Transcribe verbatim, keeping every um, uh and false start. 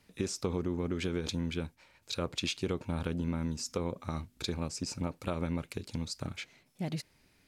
I z toho důvodu, že věřím, že třeba příští rok nahradí mé místo a přihlásí se na právě Markétinu stáž. Já když